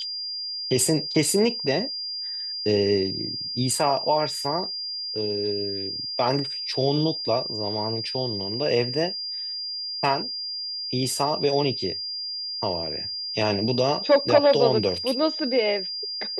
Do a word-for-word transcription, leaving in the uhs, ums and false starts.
Kesin, kesinlikle e, İsa varsa e, ben çoğunlukla zamanın çoğunluğunda evde sen, İsa ve on iki havari. Yani bu da Çok yaptı on kalabalık. dört. Bu nasıl bir ev?